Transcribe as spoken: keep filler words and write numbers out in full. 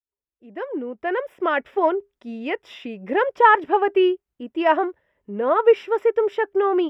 इदं नूतनं स्मार्ट्ऴोन् कियत् शीघ्रं चार्ज् भवति इति अहं न विश्वसितुं शक्नोमि!